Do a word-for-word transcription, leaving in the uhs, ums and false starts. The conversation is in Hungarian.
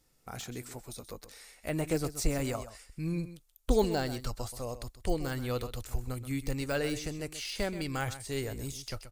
Második fokozatot. Ennek ez a célja. Tonnányi tapasztalatot, tonnányi adatot fognak gyűjteni vele, és ennek semmi más célja nincs, csak